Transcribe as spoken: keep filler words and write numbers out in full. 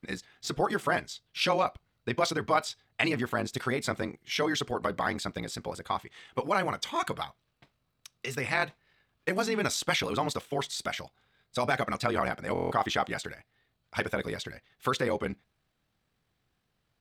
is support your friends. Show up. They busted their butts, any of your friends, to create something. Show your support by buying something as simple as a coffee. But what I want to talk about is they had, it wasn't even a special. It was almost a forced special. So I'll back up and I'll tell you how it happened. They opened a coffee shop yesterday, hypothetically yesterday. First day open.